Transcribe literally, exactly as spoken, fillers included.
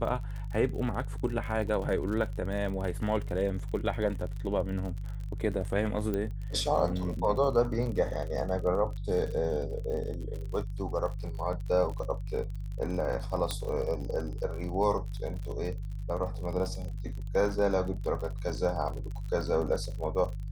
بقى هيبقوا معاك في كل حاجة وهيقولوا لك تمام وهيسمعوا الكلام في كل حاجة انت هتطلبها منهم وكده. فاهم قصدي ايه؟ مش على طول يعني الموضوع ده بينجح، يعني أنا جربت آه، آه، ال- الود، وجربت المعدة، وجربت ال- خلاص الريورد. انتوا ايه؟ لو رحت مدرسة هديكوا كذا، لو جبت درجات كذا هعملكوا كذا. وللأسف موضوع